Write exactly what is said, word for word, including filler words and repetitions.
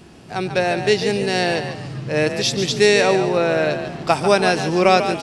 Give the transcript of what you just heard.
ام بيجن تشت مشتي او قحوانا زهورات